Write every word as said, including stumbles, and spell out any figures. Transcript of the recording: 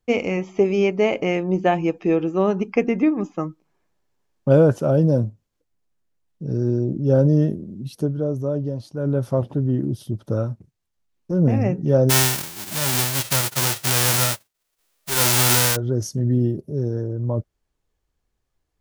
e, seviyede e, mizah yapıyoruz. Ona dikkat ediyor musun? Evet, aynen. Ee, Yani işte biraz daha gençlerle farklı bir üslupta, değil mi? Evet. Yani ne bileyim iş arkadaşıyla ya da biraz böyle resmi bir e,